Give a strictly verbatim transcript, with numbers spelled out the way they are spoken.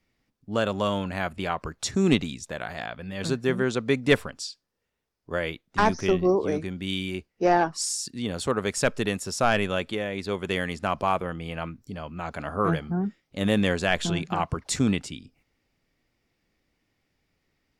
let alone have the opportunities that I have. And there's mm-hmm. a there's a big difference, right? You Absolutely. Can, you can be, yeah. you know, sort of accepted in society, like, yeah, he's over there and he's not bothering me, and I'm, you know, I'm not going to hurt mm-hmm. him. And then there's actually mm-hmm. opportunity.